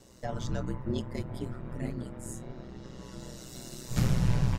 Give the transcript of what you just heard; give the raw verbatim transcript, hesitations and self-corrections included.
Должно быть никаких границ.